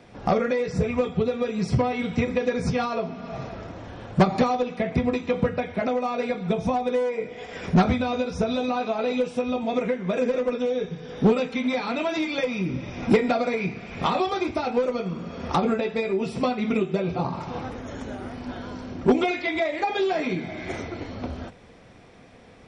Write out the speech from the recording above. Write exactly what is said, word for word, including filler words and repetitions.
அவருடைய செல்வ புதல்வர் இஸ்மாயில் தீர்க்கதரிசியாலும் மக்காவில் கட்டி முடிக்கப்பட்ட கடவுளாலயம் கஃபாவிலே நபிநாதர் ஸல்லல்லாஹு அலைஹி வஸல்லம் அவர்கள் வருகிற பொழுது உனக்கு இங்கே அனுமதி இல்லை என்று அவரை அவமதித்தான் ஒருவன். அவனுடைய பெயர் உஸ்மான் இப்னு தல்ஹா. உங்களுக்கு இங்கே இடமில்லை.